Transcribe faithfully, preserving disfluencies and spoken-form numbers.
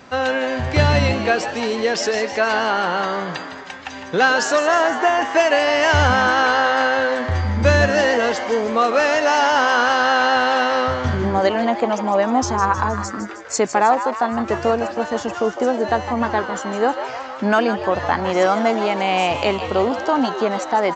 Que hay en Castilla seca las olas de cereal, verde la espuma vela. El modelo en el que nos movemos ha, ha separado totalmente todos los procesos productivos de tal forma que al consumidor no le importa ni de dónde viene el producto ni quién está detrás.